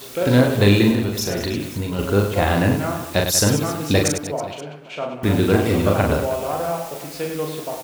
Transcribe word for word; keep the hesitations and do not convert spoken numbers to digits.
പിന്നെ ഡെല്ലിൻ്റെ വെബ്സൈറ്റിൽ നിങ്ങൾക്ക് കാനൺ, എപ്സൺ, ലെക്സ് പ്രിന്റുകൾ എന്നിവ കണ്ടെത്താം.